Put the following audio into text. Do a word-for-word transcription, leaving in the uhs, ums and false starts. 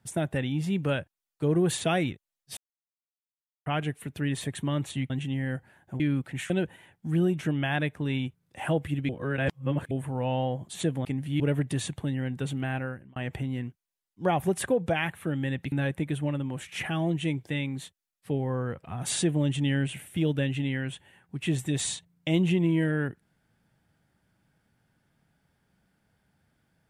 It's not that easy, but go to a site, project for three to six months. You can engineer, you can really dramatically help you to be or overall civil can view whatever discipline you're in. It doesn't matter, in my opinion. Ralph, let's go back for a minute, because that I think is one of the most challenging things for uh, civil engineers, field engineers, which is this engineer